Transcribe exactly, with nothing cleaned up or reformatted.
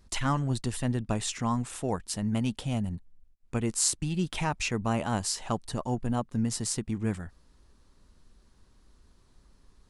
town was defended by strong forts and many cannon, but its speedy capture by us helped to open up the Mississippi River.